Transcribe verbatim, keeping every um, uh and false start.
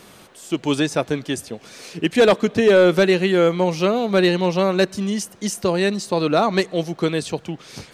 se poser certaines questions. Et puis alors côté euh, Valérie euh, Mangin, Valérie Mangin, latiniste, historienne, histoire de l'art, mais on vous connaît surtout